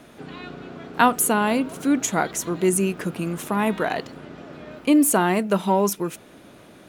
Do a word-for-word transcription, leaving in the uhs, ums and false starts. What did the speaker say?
Outside, food trucks were busy cooking fry bread. Inside, the halls were